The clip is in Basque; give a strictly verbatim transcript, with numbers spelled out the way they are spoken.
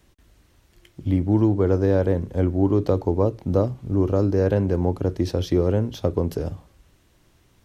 Liburu Berdearen helburuetako bat da lurraldearen demokratizazioaren sakontzea.